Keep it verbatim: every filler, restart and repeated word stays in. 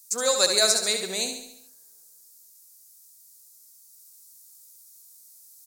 Israel that he hasn't made to me?